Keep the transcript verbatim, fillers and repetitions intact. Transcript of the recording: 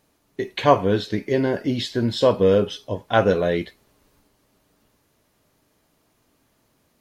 It covers the inner eastern suburbs of Adelaide.